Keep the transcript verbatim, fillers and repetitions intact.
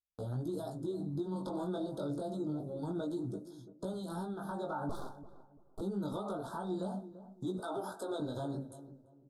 يعني دي دي دي نقطة مهمة اللي أنت قلتها دي، ومهمة جدا. تاني أهم حاجة بعد إن غطا الحلة يبقى محكم الغلق،